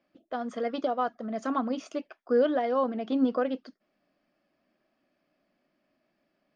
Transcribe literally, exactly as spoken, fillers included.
on selle video vaatamine sama mõistlik kui õlle joomine kinni korgitud